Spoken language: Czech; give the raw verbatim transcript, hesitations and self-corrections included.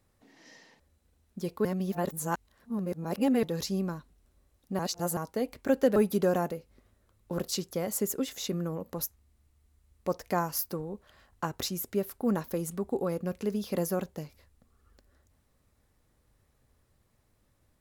Děkujeme jí za my marněme do Říma. Náš nazátek pro tebe jdi do rady. Určitě jsi už všimnul post podcastu a příspěvku na Facebooku o jednotlivých rezortech.